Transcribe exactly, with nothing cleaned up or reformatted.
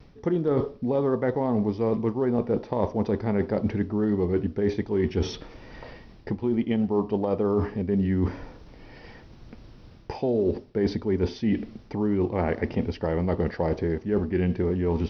putting the leather back on was uh, was really not that tough. Once I kind of got into the groove of it, you basically just completely invert the leather, and then you pull basically the seat through. I, I can't describe it. I'm not going to try to. If you ever get into it, you'll just